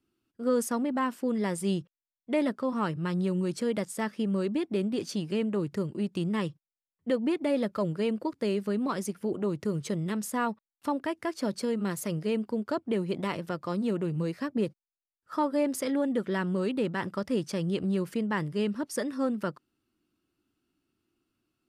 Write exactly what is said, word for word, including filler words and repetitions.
G sáu mươi ba Full là gì? Đây là câu hỏi mà nhiều người chơi đặt ra khi mới biết đến địa chỉ game đổi thưởng uy tín này. Được biết đây là cổng game quốc tế với mọi dịch vụ đổi thưởng chuẩn năm sao, phong cách các trò chơi mà sảnh game cung cấp đều hiện đại và có nhiều đổi mới khác biệt. Kho game sẽ luôn được làm mới để bạn có thể trải nghiệm nhiều phiên bản game hấp dẫn hơn và